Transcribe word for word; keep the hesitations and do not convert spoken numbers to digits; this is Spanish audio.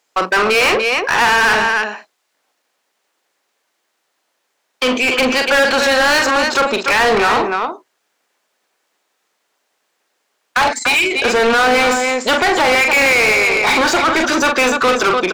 O también, ¿También? Ah, enti- enti- pero tu ciudad es muy tropical, ¿no? ¿no? Ah, sí, o sea, no es... Yo pensaría que... Ay, no sé por qué pienso que es como tropical.